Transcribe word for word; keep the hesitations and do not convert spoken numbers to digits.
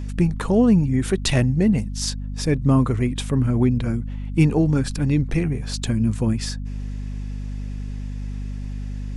"I've been calling you for ten minutes, said Marguerite from her window, in almost an imperious tone of voice.